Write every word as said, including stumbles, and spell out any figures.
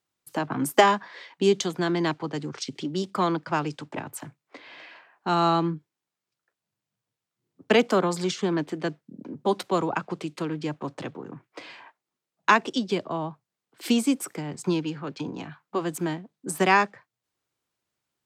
dostáva mzda, vie, čo znamená podať určitý výkon, kvalitu práce. Um, preto rozlišujeme teda podporu, akú títo ľudia potrebujú. Ak ide o fyzické znevýhodnenia, povedzme zrak,